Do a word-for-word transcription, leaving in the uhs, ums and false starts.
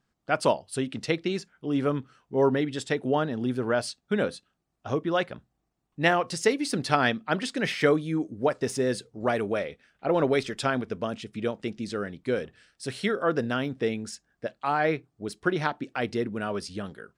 That's all. So you can take these, leave them, or maybe just take one and leave the rest. Who knows? I hope you like them. Now, to save you some time, I'm just going to show you what this is right away. I don't want to waste your time with the bunch if you don't think these are any good. So here are the nine things that I was pretty happy I did when I was younger.